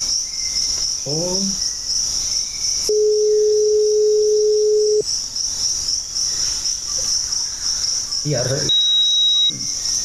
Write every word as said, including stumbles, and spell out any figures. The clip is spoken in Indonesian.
Oh. Iya, harus